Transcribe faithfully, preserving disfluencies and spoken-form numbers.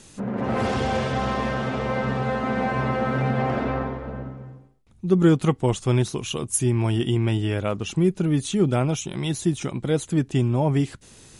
Dobro jutro, poštovani slušalci. Moje ime je Radoš Mitrović i u današnjoj emisiji ću vam predstaviti novih